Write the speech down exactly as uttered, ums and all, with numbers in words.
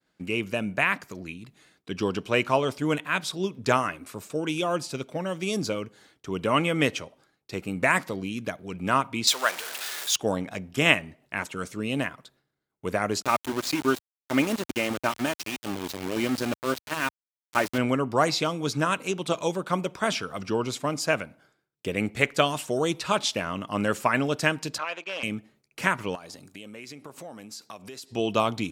gave them back the lead. The Georgia play caller threw an absolute dime for forty yards to the corner of the end zone to Adonijah Mitchell, taking back the lead that would not be surrendered, scoring again after a three and out. Without his top two receivers coming into the game without Mechie and losing Williams in the first half, Heisman winner Bryce Young was not able to overcome the pressure of Georgia's front seven, getting picked off for a touchdown on their final attempt to tie the game, capitalizing the amazing performance of this Bulldog defense.